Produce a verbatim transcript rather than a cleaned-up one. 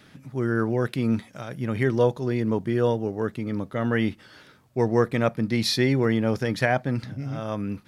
We're working, uh, you know, here locally in Mobile. We're working in Montgomery. We're working up in D C where, you know, things happen. Mm-hmm. Um,